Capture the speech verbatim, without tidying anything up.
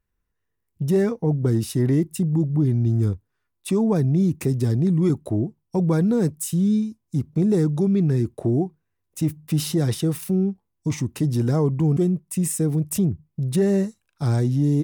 jẹ́ ọgbà ìṣeré tí gbogbo ènìyàn tí ó wà ní Ìkẹjà nílùú Èkó. Ọgbà náà tí ìpínlẹ̀ Gómìnà Èkó ti fi ṣe àṣẹ fún oṣù kejìlá ọdún twenty seventeen jẹ́ ààyè